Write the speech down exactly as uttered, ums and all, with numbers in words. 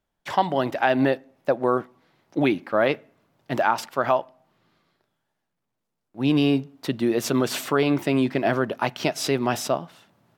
humbling to admit that we're weak, right? And to ask for help. We need to do, it's the most freeing thing you can ever do. I can't save myself.